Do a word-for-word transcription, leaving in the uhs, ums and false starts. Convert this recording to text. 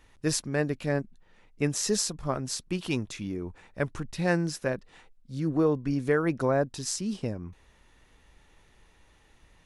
This mendicant insists upon speaking to you and pretends that you will be very glad to see him.